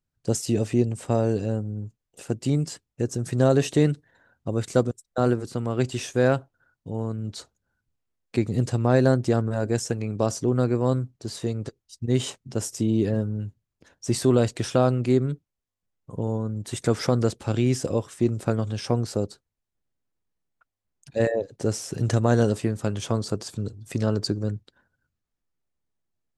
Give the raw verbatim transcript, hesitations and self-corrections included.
dass die auf jeden Fall ähm, verdient jetzt im Finale stehen. Aber ich glaube, im Finale wird es nochmal richtig schwer. Und gegen Inter Mailand, die haben ja gestern gegen Barcelona gewonnen. Deswegen denke ich nicht, dass die ähm, sich so leicht geschlagen geben. Und ich glaube schon, dass Paris auch auf jeden Fall noch eine Chance hat. Äh, dass Inter Mailand auf jeden Fall eine Chance hat, das Fin- Finale zu gewinnen.